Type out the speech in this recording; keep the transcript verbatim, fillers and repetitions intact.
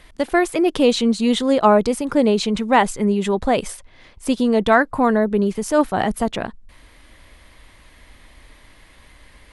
The first indications usually are a disinclination to rest in the usual place, seeking a dark corner beneath a sofa, et cetera.